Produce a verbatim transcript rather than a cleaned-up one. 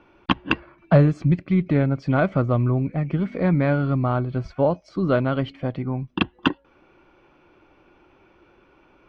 Als Mitglied der Nationalversammlung ergriff er mehrere Male das Wort zu seiner Rechtfertigung.